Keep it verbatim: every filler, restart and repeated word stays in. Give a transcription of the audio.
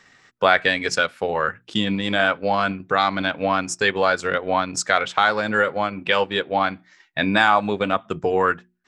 Black Angus at four, Chianina at one, Brahmin at one, Stabilizer at one, Scottish Highlander at one, Gelbvieh at one, and now moving up the board,